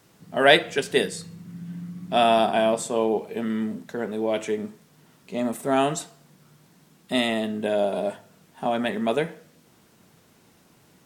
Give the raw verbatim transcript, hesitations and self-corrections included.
All right, just is. Uh, I also am currently watching Game of Thrones and uh, How I Met Your Mother.